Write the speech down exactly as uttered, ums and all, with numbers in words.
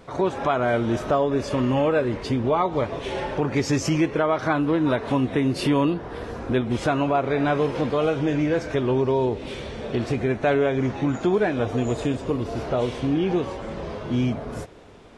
Para el estado de Sonora, de Chihuahua, porque se sigue trabajando en la contención del gusano barrenador con todas las medidas que logró el secretario de Agricultura en las negociaciones con los Estados Unidos. Y